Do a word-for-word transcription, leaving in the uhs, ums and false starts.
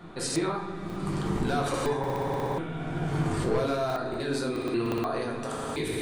يسيرة لا تضر ولا يلزم من ورائها التخفيف.